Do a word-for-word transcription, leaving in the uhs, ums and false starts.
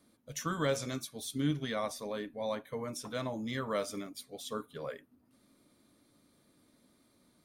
A true resonance will smoothly oscillate while a coincidental near resonance will circulate.